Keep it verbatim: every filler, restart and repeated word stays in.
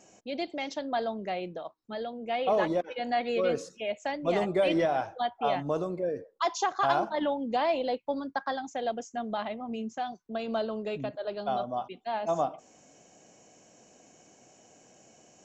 You did mention Malunggay, Doc. Malunggay, oh, lagi yeah, yan naririnig. Saan Malunggay, yan? yeah. What yan? Um, Malunggay. At saka huh? ang malunggay, like pumunta ka lang sa labas ng bahay mo, minsan may malunggay ka talagang mapupitas. Tama.